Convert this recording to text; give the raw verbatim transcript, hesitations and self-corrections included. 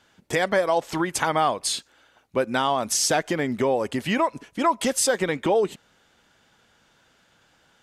Tampa had all three timeouts, but now on second and goal, like if you don't if you don't get second and goal,